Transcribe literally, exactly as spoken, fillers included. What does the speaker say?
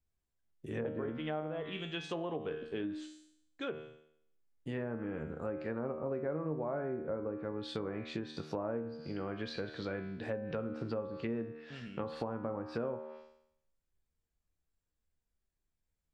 Yeah, breaking out of that, even just a little bit, is good. Yeah, man. Like, and I don't like I don't know why I like I was so anxious to fly. You know, I just said because I hadn't done it since I was a kid. Mm-hmm. And I was flying by myself.